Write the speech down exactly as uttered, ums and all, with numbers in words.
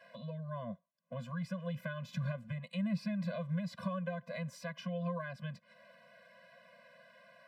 Laurent was recently found to have been innocent of misconduct and sexual harassment